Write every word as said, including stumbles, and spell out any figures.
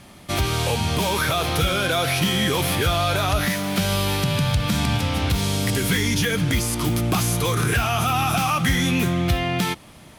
O bohaterach i ofiarach, gdy wyjdzie biskup, pastor, rabin,